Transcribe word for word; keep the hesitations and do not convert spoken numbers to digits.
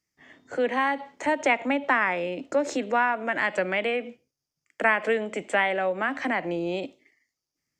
คือถ้าถ้าแจ็คไม่ตายก็คิดว่ามันอาจจะไม่ได้ตราตรึงจิตใจเรามากขนาดนี้